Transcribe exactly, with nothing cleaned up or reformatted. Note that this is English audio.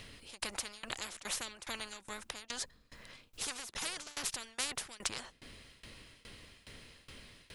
he continued after some turning over of pages. He was paid last on May twentieth.